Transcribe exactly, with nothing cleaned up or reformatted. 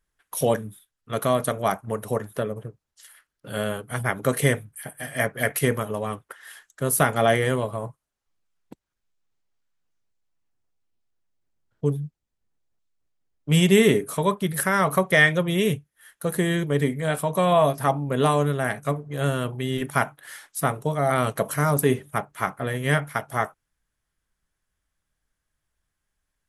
คนแล้วก็จังหวัดมณฑลแต่ละมณฑลเอ่ออาหารมันก็เค็มแอบแอบแอบเค็มอะระวังก็สั่งอะไรก็บอกเขาคุณมีดิเขาก็กินข้าวข้าวแกงก็มีก็คือหมายถึงเออเขาก็ทำเหมือนเรานั่นแหละก็เออมีผัดสั่งพวกอ่ากับข้าวสิผัดผักอะไรเงี้ยผัดผัก